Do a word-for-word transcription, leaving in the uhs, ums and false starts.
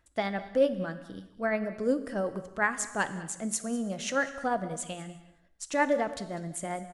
Then a big monkey, wearing a blue coat with brass buttons and swinging a short club in his hand, strutted up to them and said,